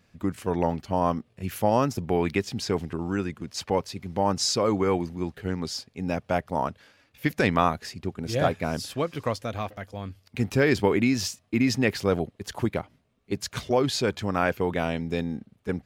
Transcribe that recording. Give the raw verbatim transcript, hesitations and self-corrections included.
good for a long time. He finds the ball. He gets himself into really good spots. He combines so well with Will Coombs in that back line. fifteen marks he took in a yeah, state game. Swept across that half-back line. I can tell you as well, it is it is next level. It's quicker. It's closer to an A F L game than, than